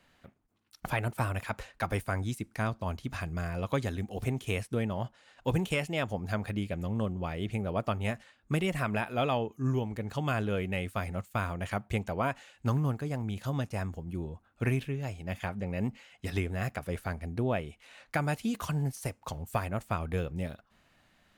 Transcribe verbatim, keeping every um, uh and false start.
File Not Found นะครับกลับไปฟังยี่สิบเก้าตอนที่ผ่านมาแล้วก็อย่าลืม Open Case ด้วยเนาะ Open Case เนี่ยผมทำคดีกับน้องนนท์ไว้เพียงแต่ว่าตอนนี้ไม่ได้ทำแล้วแล้วเรารวมกันเข้ามาเลยใน File Not Found นะครับเพียงแต่ว่าน้องนนท์ก็ยังมีเข้ามาแจมผมอยู่เรื่อยๆนะครับดังนั้นอย่าลืมนะกลับไปฟังกันด้วยกลับมาที่คอนเซปต์ของ File Not Found เดิมเนี่ย